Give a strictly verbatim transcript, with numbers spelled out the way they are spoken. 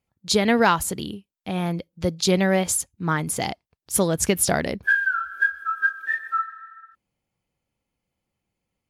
generosity and the generous mindset. So let's get started.